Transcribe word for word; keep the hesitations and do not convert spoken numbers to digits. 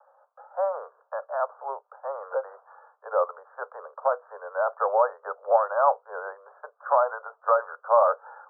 pain and absolute pain that he, you know, to be shifting and clutching, and after a while you get worn out, you know, trying to just drive your car.